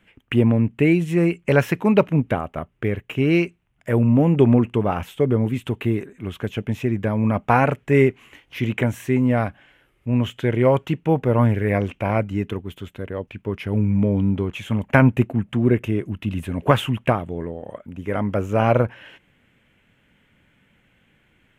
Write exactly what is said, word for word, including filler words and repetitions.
Piemontese è la seconda puntata perché è un mondo molto vasto. Abbiamo visto che lo Scacciapensieri da una parte ci riconsegna uno stereotipo, però in realtà dietro questo stereotipo c'è un mondo, ci sono tante culture che utilizzano. Qua sul tavolo di Gran Bazar